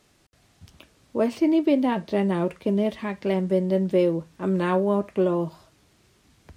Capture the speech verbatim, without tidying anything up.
Well i ni fynd adre nawr cyn i'r rhaglen fynd yn fyw am naw o'r gloch.